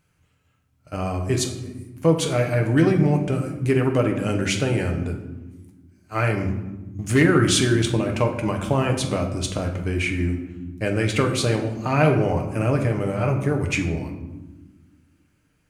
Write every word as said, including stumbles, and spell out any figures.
Uh, it's, folks, I, I really want to get everybody to understand that I'm very serious when I talk to my clients about this type of issue, and they start saying, well, I want, and I look at them and go, I don't care what you want.